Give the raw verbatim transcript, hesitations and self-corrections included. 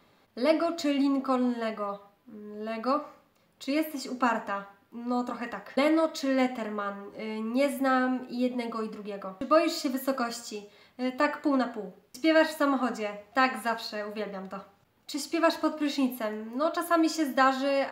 Lego czy Lincoln Lego? Lego? Czy jesteś uparta? No trochę tak. Leno czy Letterman? Nie znam jednego i drugiego. Czy boisz się wysokości? Tak pół na pół. Śpiewasz w samochodzie? Tak, zawsze, uwielbiam to. Czy śpiewasz pod prysznicem? No czasami się zdarzy,